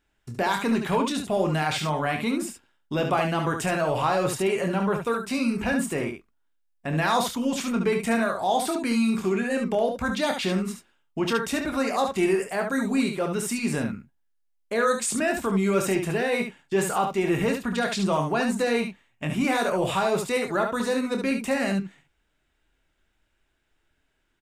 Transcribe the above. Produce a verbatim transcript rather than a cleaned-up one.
Back in the coaches poll national rankings, led by number ten Ohio State and number thirteen Penn State. And now schools from the Big Ten are also being included in bowl projections, which are typically updated every week of the season. Eric Smith from U S A Today just updated his projections on Wednesday, and he had Ohio State representing the Big Ten